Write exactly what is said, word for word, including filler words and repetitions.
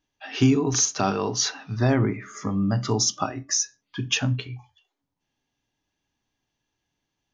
Heel styles vary from metal spikes to chunky.